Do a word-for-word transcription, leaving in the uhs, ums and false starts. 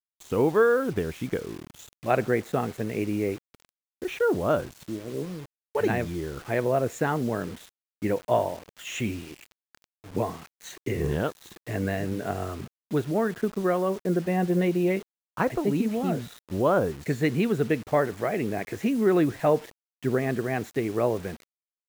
Sober, there she goes. A lot of great songs in eighty-eight. There sure was. Yeah, there was. What and a I have, year. I have a lot of soundworms. You know, all she wants is. Yep. And then, um, was Warren Cucurello in the band in eighty-eight? I, I believe think he was. He was. Because he was a big part of writing that, because he really helped Duran Duran stay relevant.